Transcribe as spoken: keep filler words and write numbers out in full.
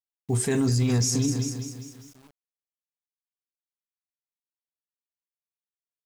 O fenozinho assim.